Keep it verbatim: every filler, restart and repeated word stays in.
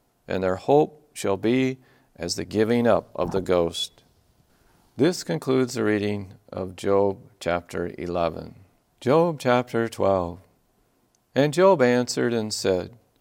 and their hope shall be as the giving up of the ghost. This concludes the reading of Job chapter eleven. Job chapter twelve. And Job answered and said,